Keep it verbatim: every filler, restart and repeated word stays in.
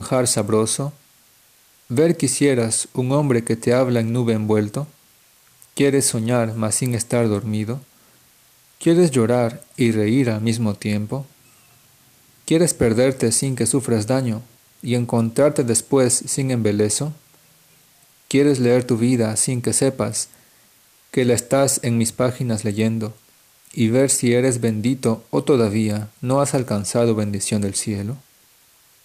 manjar sabroso? Ver quisieras un hombre que te habla en nube envuelto. ¿Quieres soñar mas sin estar dormido? ¿Quieres llorar y reír al mismo tiempo? ¿Quieres perderte sin que sufras daño y encontrarte después sin embeleso? ¿Quieres leer tu vida sin que sepas que la estás en mis páginas leyendo y ver si eres bendito o todavía no has alcanzado bendición del cielo?